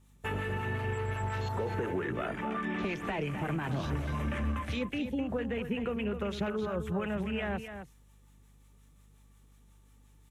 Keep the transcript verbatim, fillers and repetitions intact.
COPE Huelva. Estar informado. siete y cincuenta y cinco minutos. Saludos, buenos días.